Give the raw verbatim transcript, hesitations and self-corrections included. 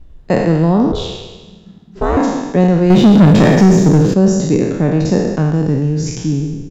At launch, five renovation contractors were the first to be accredited under the new scheme.